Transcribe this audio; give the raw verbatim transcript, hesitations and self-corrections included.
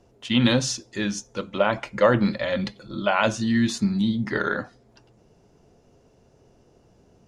Genus is the black garden ant, Lasius niger.